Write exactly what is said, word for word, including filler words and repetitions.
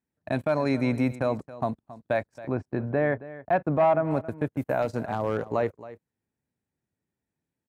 And finally, the detailed pump specs listed there at the bottom with the fifty thousand hour life.